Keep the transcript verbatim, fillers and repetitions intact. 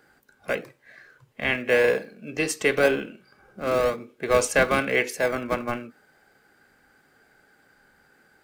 right? And uh, this table, uh, because seven eight seven one one